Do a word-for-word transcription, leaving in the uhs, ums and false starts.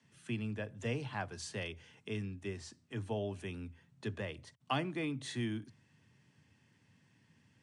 feeling that they have a say in this evolving debate. I'm going to